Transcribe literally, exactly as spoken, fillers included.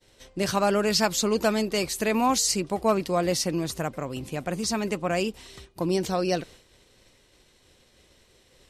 Deja valores absolutamente extremos y poco habituales en nuestra provincia. Precisamente por ahí comienza hoy el